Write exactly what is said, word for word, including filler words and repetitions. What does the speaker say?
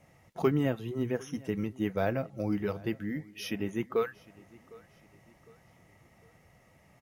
Les premières universités médiévales ont eu leurs débuts chez les écoles.